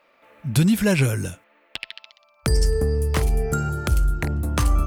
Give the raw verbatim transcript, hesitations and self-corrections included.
Denis Flageol.